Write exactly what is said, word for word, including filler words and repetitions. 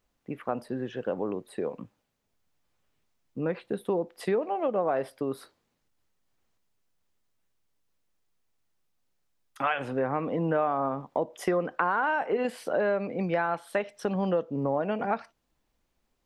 die Französische Revolution. Möchtest du Optionen oder weißt du es? Also wir haben in der Option A ist ähm, im Jahr sechzehnhundertneunundachtzig.